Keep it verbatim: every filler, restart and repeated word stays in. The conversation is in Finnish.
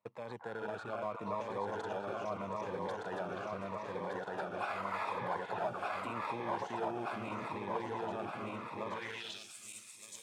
Käyttää sitten erilaisia vaatimusjoukoja, annannustelmia ja annannustelmia ja inkluusio, inkluusio, inkluusio.